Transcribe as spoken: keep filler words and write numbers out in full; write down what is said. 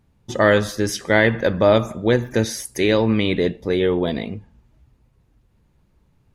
The rules are as described above with the stalemated player winning.